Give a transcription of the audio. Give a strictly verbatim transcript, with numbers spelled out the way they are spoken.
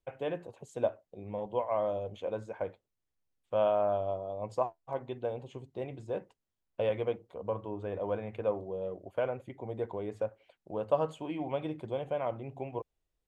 التالت هتحس لا الموضوع آه، مش ألذ حاجة. فأنصحك جدا إن أنت تشوف التاني بالذات، هيعجبك برضو زي الأولاني كده، و- وفعلا في كوميديا كويسة. وطه دسوقي وماجد الكدواني فعلا عاملين كومبو